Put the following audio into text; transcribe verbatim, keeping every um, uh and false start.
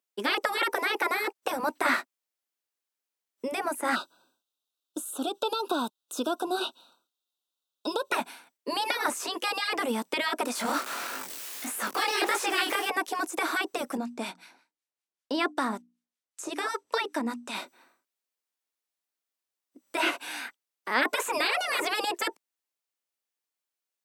意外と悪くないかなって思った。でもさ、それってなんか違くない？だってみんなは真剣にアイドルやってるわけでしょ。そこに私がいい加減な気持ちで入っていくのってやっぱ違うっぽいかなって。って私何真面目に言っちゃっ